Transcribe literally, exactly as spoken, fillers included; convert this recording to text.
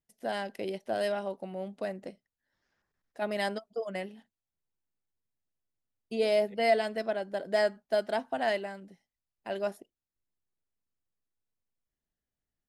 Está, que ella está debajo como un puente, caminando un túnel. Y es de adelante para atrás, de, de atrás para adelante, algo así.